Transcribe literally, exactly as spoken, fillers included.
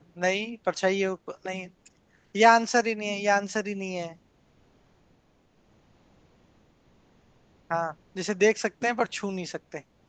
नहीं, परछाई है ऊपर नहीं। ये आंसर ही नहीं है, ये आंसर ही नहीं है। हाँ, जिसे देख सकते हैं पर छू नहीं सकते।